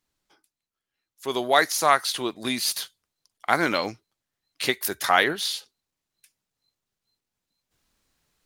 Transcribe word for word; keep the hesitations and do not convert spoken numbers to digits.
for the White Sox to at least, I don't know, kick the tires?